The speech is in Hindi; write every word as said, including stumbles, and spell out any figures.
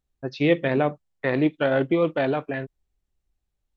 चाहिए, पहला पहली प्रायोरिटी और पहला प्लान।